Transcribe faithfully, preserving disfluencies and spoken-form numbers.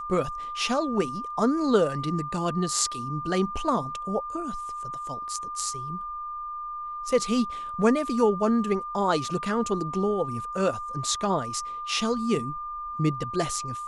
birth, shall we, unlearned in the gardener's scheme, blame plant or earth for the faults that seem? Said he, whenever your wondering eyes look out on the glory of earth and skies, shall you, mid the blessing of